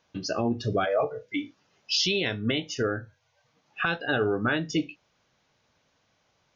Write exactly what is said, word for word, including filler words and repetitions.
autobiography, she and Meteor had a romantic